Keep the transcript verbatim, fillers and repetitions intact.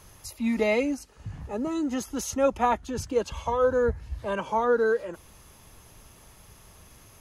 few days, and then just the snowpack just gets harder and harder and